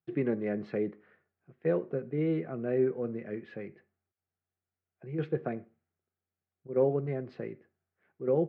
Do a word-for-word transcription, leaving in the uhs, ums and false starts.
been on the inside have felt that they are now on the outside. And here's the thing, we're all on the inside. We're all